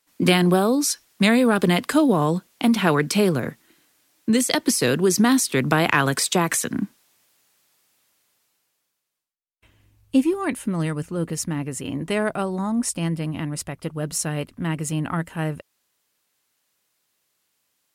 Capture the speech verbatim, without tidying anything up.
Dan Wells, Mary Robinette Kowal, and Howard Taylor. This episode was mastered by Alex Jackson. If you aren't familiar with Locus Magazine, they're a long-standing and respected website, magazine archive,